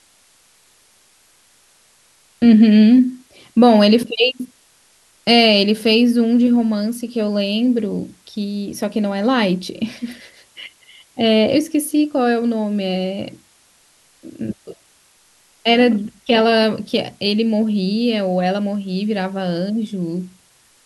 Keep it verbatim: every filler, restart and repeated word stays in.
Uhum. Bom, ele fez, é, ele fez um de romance que eu lembro que, só que não é light. É, eu esqueci qual é o nome. É, era que ela, que ele morria ou ela morria, e virava anjo.